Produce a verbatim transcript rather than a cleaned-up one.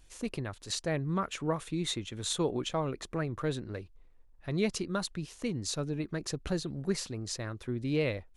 thick enough to stand much rough usage of a sort which I will explain presently, and yet it must be thin so that it makes a pleasant whistling sound through the air.